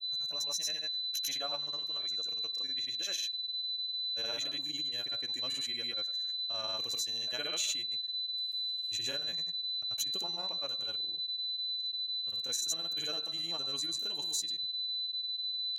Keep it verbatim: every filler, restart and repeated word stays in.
vlastně přidává hodnotu navíc. Proto když jdeš, když tady uvidí nějaké ty manžušky a prostě nějaké další ženy a přitom má partnerku, no tak se znamená, že tam vidí ten rozdíl z té novosti.